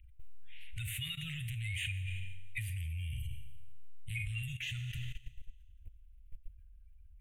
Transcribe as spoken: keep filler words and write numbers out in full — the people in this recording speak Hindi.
The father of the nation is no more. ये भावुक शब्द